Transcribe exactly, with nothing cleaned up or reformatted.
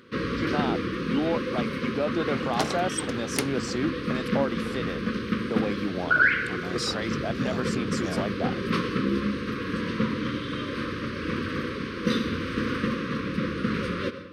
Uh, you like you go through the process and they send you a suit and it's already fitted the way you want it. Oh, nice. It's crazy. I've yeah. never seen suits yeah. like that.